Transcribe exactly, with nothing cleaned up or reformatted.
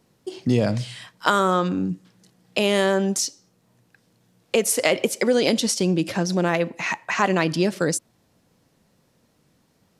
Yeah. Um, and it's it's really interesting because when I ha- had an idea for a